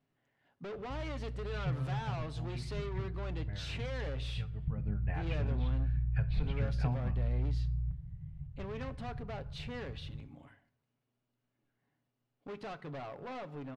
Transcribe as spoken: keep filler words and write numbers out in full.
But why is it that in our vows we say we're going to cherish the other one for the rest of our days, and we don't talk about cherish anymore? We talk about love, we don't